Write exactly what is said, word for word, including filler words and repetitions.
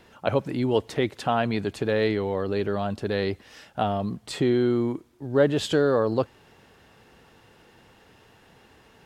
I hope that you will take time either today or later on today um, to register or look